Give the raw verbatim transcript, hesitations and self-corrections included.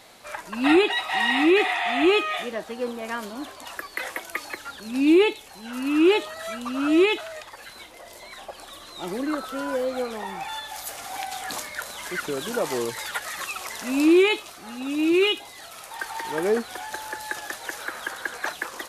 이잇이잇 이라 되겠냐 너 이잇이잇 à huli o sei eu não isso é de labor it it vai